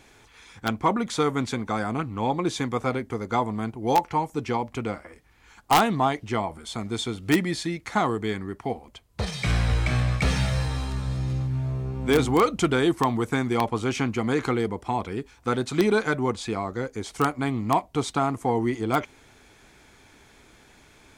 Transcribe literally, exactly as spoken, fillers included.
And public servants in Guyana, normally sympathetic to the government, walked off the job today. I'm Mike Jarvis, and this is B B C Caribbean Report. There's word today from within the opposition Jamaica Labour Party that its leader Edward Seaga is threatening not to stand for re-election.